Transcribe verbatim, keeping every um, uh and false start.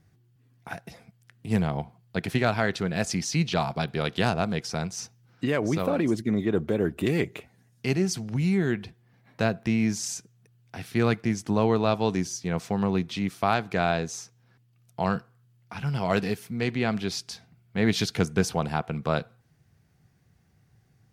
I, you know, like if he got hired to an S E C job, I'd be like, yeah, that makes sense. Yeah, we so thought he was going to get a better gig. It is weird that these, I feel like these lower level, these, you know, formerly G five guys aren't, I don't know, are they, if maybe I'm just, maybe it's just because this one happened, but